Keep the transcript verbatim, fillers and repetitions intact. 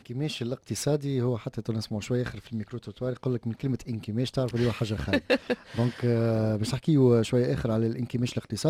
الانكماش الاقتصادي هو حتى تو نسمعوا شويه اخر في الميكرو تروتوار يقول لك من كلمه انكماش تعرف اللي هو حاجه خايبه. دونك باش نحكيو شويه اخر على الانكماش الاقتصادي.